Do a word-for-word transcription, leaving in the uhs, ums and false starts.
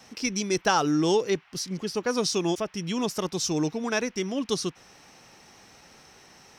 anche di metallo, e in questo caso sono fatti di uno strato solo, come una rete molto sottile.